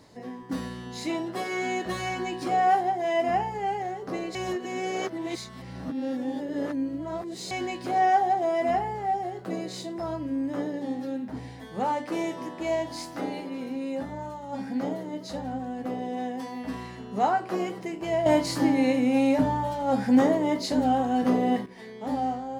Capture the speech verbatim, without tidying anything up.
Şimdi beni kerebiç bilmiş, seni kerebişmanım. Vakit geçti ah ne çare, vakit geçti ah ne çare, ah.